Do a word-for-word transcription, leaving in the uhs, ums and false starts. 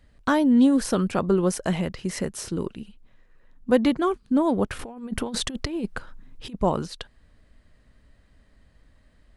"I knew some trouble was ahead," he said slowly, "but did not know what form it was to take." He paused.